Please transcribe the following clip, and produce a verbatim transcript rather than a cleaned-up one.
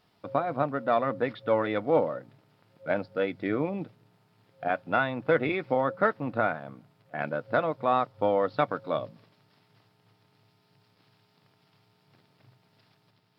the five hundred dollars Big Story Award. Then stay tuned at nine thirty for Curtain Time and at ten o'clock for Supper Club.